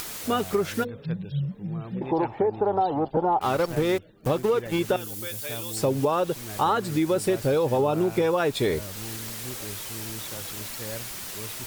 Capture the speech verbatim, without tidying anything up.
કૃષ્ણ કુરુક્ષેત્રના યુદ્ધના આરંભે ભગવદ્ ગીતા રૂપે થયેલો સંવાદ આ જ દિવસે થયો હોવાનું કહેવાય છે.